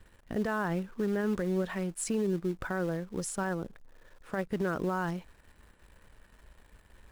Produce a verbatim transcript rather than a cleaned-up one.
And I, remembering what I had seen in the blue parlour, was silent, for I could not lie.